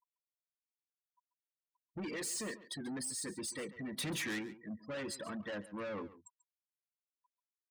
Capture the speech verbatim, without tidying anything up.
He is sent to the Mississippi State Penitentiary and placed on death row.